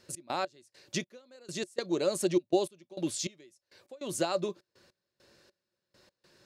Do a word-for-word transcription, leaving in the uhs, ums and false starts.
As imagens de câmeras de segurança de um posto de combustíveis foi usado